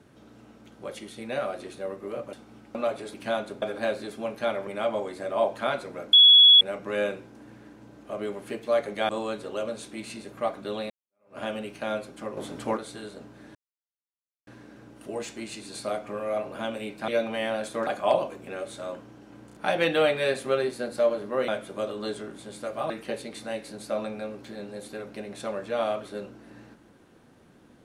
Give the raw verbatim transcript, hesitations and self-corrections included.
What you see now, I just never grew up. I'm not just the kind of that has just one kind of, I mean, I've always had all kinds of reptiles. I mean, I've bred probably over fifty like a guy, boas, eleven species of crocodilians, I don't know how many kinds of turtles and tortoises, and four species of cyclone, I don't know how many times. Young man, I started like all of it, you know, so. I've been doing this really since I was very types of other lizards and stuff. I like catching snakes and selling them to, instead of getting summer jobs. And